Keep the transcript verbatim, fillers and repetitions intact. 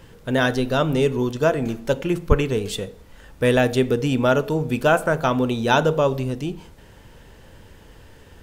અને આજે ગામને રોજગારીની તકલીફ પડી રહી છે। પહેલાં જે બધી ઇમારતો વિકાસના કામોની યાદ અપાવતી હતી